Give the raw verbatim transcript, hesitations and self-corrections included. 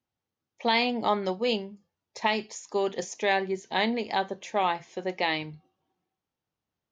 Playing on the wing, Tait scored Australia's only other try for the game.